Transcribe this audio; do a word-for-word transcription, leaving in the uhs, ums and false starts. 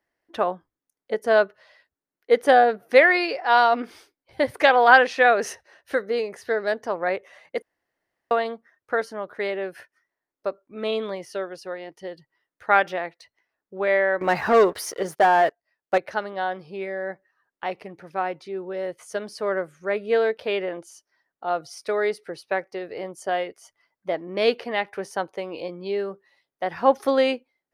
Toll. It's a it's a very, um it's got a lotta shows for being experimental, right? It's going personal creative, but mainly service-oriented project where my hopes is that by coming on here, I can provide you with some sort of regular cadence of stories, perspective, insights that may connect with something in you that hopefully